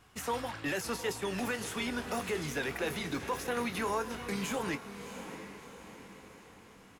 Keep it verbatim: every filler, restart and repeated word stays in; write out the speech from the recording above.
décembre, l'association Move and Swim organise avec la ville de Port-Saint-Louis-du-Rhône une journée